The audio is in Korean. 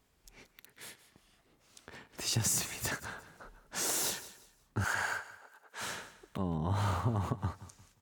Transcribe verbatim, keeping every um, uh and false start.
드셨습니다. 어